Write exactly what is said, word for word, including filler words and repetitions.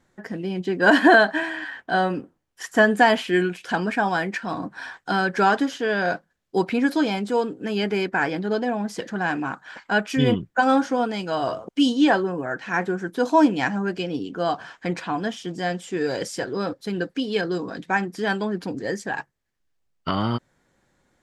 肯定这个，嗯，咱暂时谈不上完成。呃，主要就是我平时做研究，那也得把研究的内容写出来嘛。呃，至于嗯刚刚说的那个毕业论文，它就是最后一年，它会给你一个很长的时间去写论，就你的毕业论文，就把你之前的东西总结起来。啊。